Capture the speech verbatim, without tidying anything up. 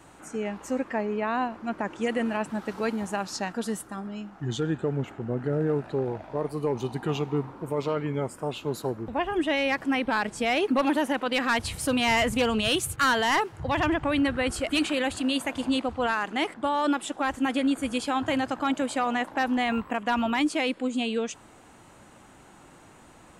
Córka i ja, no tak, jeden raz na tygodniu zawsze korzystamy. Jeżeli komuś pomagają, to bardzo dobrze, tylko żeby uważali na starsze osoby. Uważam, że jak najbardziej, bo można sobie podjechać w sumie z wielu miejsc, ale uważam, że powinny być większej ilości miejsc takich mniej popularnych, bo na przykład na dzielnicy dziesiątej, no to kończą się one w pewnym, prawda, momencie i później już